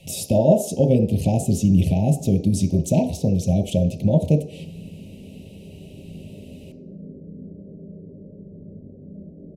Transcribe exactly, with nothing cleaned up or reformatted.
Das, auch wenn der Käser seine Käse zweitausendsechs, die er selbstständig gemacht hat,